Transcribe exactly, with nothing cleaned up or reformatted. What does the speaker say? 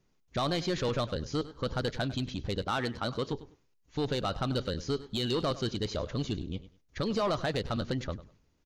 找那些手上粉丝和他的产品匹配的达人谈合作，付费把他们的粉丝引流到自己的小程序里面，成交了还给他们分成。